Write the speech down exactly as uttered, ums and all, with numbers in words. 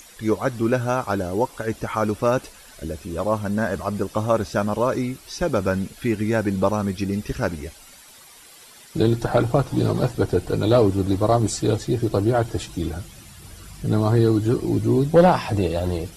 يعد لها على وقع التحالفات التي يراها النائب عبد القهار السامرائي سببا في غياب البرامج الانتخابية. لأن التحالفات اليوم أثبتت أن لا وجود لبرامج سياسية في طبيعة تشكيلها، إنما هي وجود ولا أحد يعني